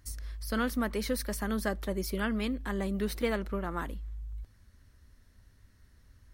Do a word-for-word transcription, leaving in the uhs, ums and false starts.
són els mateixos que s'han usat tradicionalment en la indústria del programari.